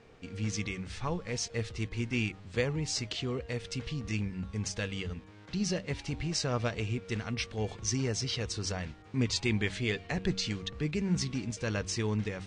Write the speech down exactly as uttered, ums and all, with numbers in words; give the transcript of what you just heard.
wie Sie den V S F T P D Very Secure F T P Daemon installieren. Dieser F T P-Server erhebt den Anspruch, sehr sicher zu sein. Mit dem Befehl aptitude beginnen Sie die Installation der